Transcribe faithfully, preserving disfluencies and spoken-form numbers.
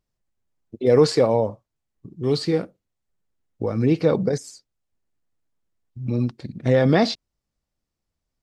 هي روسيا اه، روسيا وامريكا بس. ممكن هي ماشي.